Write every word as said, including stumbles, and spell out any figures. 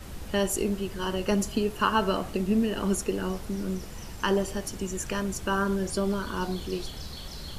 da ist irgendwie gerade ganz viel Farbe auf dem Himmel ausgelaufen und alles hatte dieses ganz warme Sommerabendlicht.